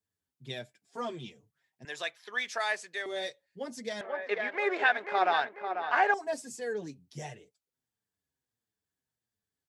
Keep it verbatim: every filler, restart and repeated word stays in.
gift from you. And there's like three tries to do it. Once again, if you maybe haven't caught on, I don't necessarily get it.